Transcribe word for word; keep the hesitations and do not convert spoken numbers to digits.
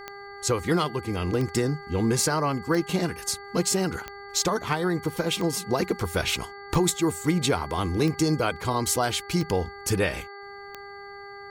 So if you're not looking on LinkedIn, you'll miss out on great candidates like Sandra. Start hiring professionals like a professional. Post your free job on linkedin dot com slash people today.